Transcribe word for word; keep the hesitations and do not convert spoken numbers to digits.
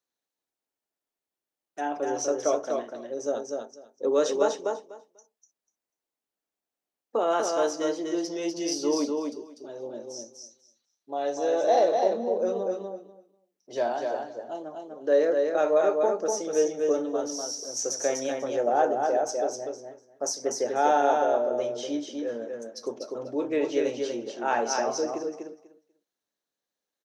Ah, fazer essa troca, troca, né? né? Exato, exato. Eu gosto de bate-bate. Faço, faço desde dois mil e dezoito, mais ou menos. Mas, Mas é, é, eu, eu, eu, eu não... Já, já, já. Ah, não, ah, não. Daí, eu, Daí eu, agora eu compro, assim, de vez em quando, umas, umas, essas carninhas congeladas, entre aspas, aspas, né? Faço beterraba, lentilha, desculpa, hambúrguer de lentilha. Ah, isso é uma coisa que...